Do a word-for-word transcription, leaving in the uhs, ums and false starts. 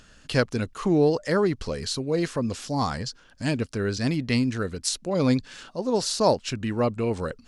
kept in a cool, airy place away from the flies, and if there is any danger of it spoiling, a little salt should be rubbed over it.